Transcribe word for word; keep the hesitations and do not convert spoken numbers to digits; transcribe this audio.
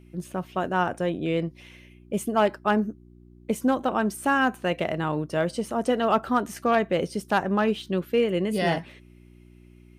and stuff like that, don't you? And it's like I'm it's not that I'm sad they're getting older, it's just I don't know, I can't describe it. It's just that emotional feeling, isn't yeah. it?